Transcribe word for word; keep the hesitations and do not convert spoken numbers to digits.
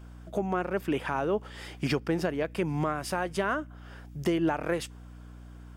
poco más reflejado, y yo pensaría que más allá de la responsabilidad